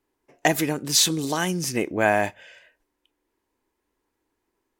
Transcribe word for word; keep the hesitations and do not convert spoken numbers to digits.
every now there's some lines in it where